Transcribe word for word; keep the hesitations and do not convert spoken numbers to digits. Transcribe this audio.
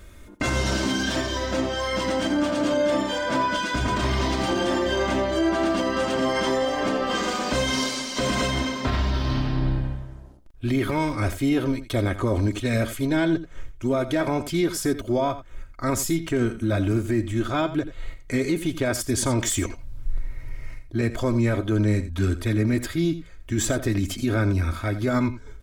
L'Iran affirme qu'un accord nucléaire final doit garantir ses droits ainsi que la levée durable et efficace des sanctions. Les premières données de télémétrie du satellite iranien Hayam